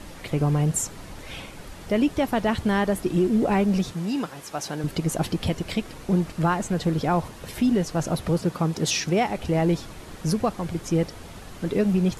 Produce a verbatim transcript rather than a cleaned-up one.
Gregor Mainz. Da liegt der Verdacht nahe, dass die E U eigentlich niemals was Vernünftiges auf die Kette kriegt. Und war es natürlich auch. Vieles, was aus Brüssel kommt, ist schwer erklärlich, super kompliziert und irgendwie nicht